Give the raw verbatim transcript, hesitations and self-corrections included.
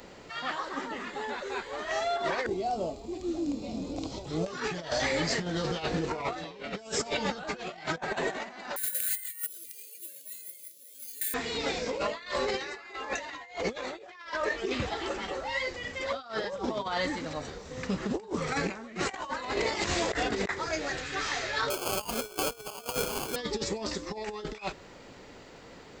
Very yellow. Okay, he's going to go back in the box. We got a couple of good Snake just wants to crawl right back.